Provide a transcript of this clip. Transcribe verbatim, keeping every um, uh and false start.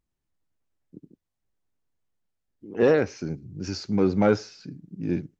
É, sim, esses- mas, mas e-